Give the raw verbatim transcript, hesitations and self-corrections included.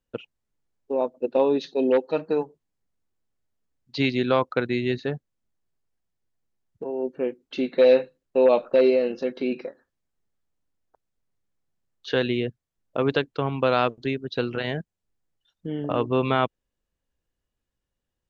तो आप बताओ, इसको लॉक करते हो? जी जी, लॉक कर दीजिए इसे। तो फिर ठीक है, तो आपका ये आंसर ठीक है। चलिए, अभी तक तो हम बराबरी पे चल रहे हैं। हम्म। अब मैं